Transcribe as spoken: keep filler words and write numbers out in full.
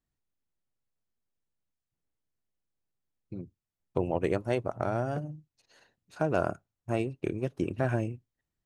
Ừ. Tùng một thì em thấy bả khá là hay, kiểu cách diễn khá hay.